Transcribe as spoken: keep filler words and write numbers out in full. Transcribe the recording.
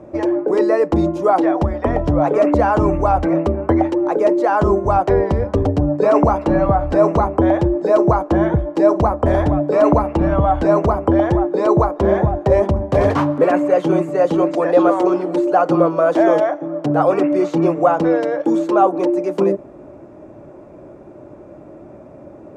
Yeah. We let it be drop. Yeah, we let it drop. I get y'all to wap. I get y'all to wap. Let wap, let wap, let wap, let wap, let wap, let wap, let wap, let wap. Mais la session est session, qu'on aime à son niveau là dans ma mansion. Là on est péché, on wap. Tout smart, on get ticket for it.